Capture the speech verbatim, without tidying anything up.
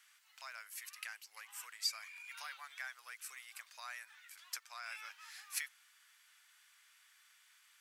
played over fifty games of league footy, so you play one game of league footy you can play, and to play over fifty